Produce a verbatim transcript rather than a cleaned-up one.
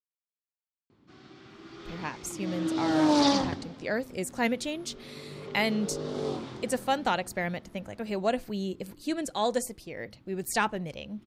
perhaps humans are impacting the Earth is climate change. And it's a fun thought experiment to think like, okay, what if we, if humans all disappeared, we would stop emitting.